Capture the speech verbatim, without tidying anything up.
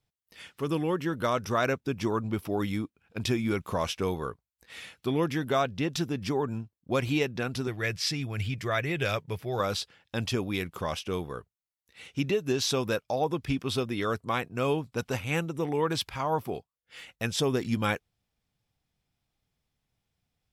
For the Lord your God dried up the Jordan before you until you had crossed over. The Lord your God did to the Jordan what he had done to the Red Sea when he dried it up before us until we had crossed over. He did this so that all the peoples of the earth might know that the hand of the Lord is powerful, and so that you might